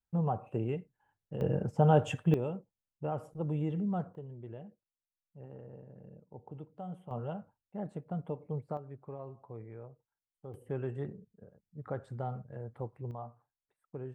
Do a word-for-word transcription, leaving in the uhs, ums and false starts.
maddeyi e, sana açıklıyor ve aslında bu yirmi maddenin bile e, okuduktan sonra gerçekten toplumsal bir kural koyuyor. Sosyolojik açıdan e, topluma, psikolojik